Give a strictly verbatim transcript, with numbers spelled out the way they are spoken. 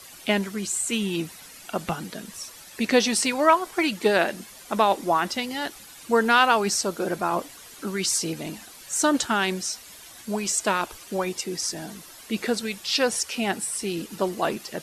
and receive abundance. Because you see, we're all pretty good about wanting it. We're not always so good about receiving it. Sometimes we stop way too soon because we just can't see the light at